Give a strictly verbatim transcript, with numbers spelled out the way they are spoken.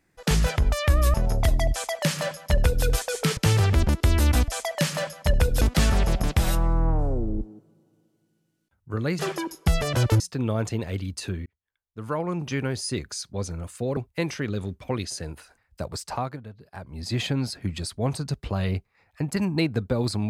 Released in nineteen eighty-two, the Roland Juno six was an affordable entry-level polysynth that was targeted at musicians who just wanted to play and didn't need the bells and